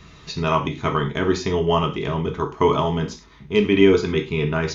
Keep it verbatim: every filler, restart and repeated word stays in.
Tonight I'll be covering every single one of the Elementor Pro elements in videos and making a nice